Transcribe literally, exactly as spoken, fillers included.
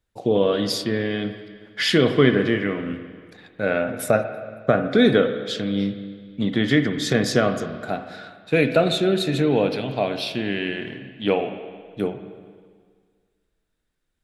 或一些社会的这种呃反反对的声音，你对这种现象怎么看？所以当时其实我正好是有有